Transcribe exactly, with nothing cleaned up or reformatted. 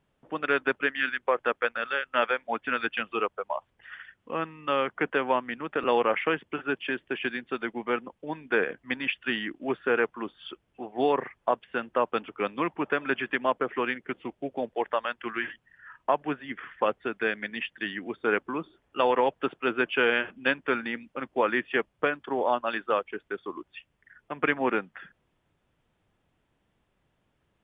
propunere de premieri din partea P N L, noi avem moțiune de cenzură pe masă. În câteva minute, la ora șaisprezece, este ședință de guvern unde miniștrii U S R Plus vor absenta pentru că nu-l putem legitima pe Florin Câțu cu comportamentul lui abuziv față de miniștrii U S R Plus. La ora optsprezece ne întâlnim în coaliție pentru a analiza aceste soluții. În primul rând,